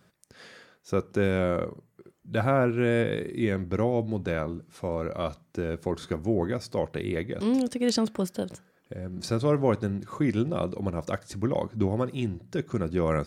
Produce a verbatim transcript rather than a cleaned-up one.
Så att eh, det här eh, är en bra modell för att eh, folk ska våga starta eget. Mm, jag tycker det känns positivt. Eh, sen så har det varit en skillnad om man haft aktiebolag. Då har man inte kunnat göra en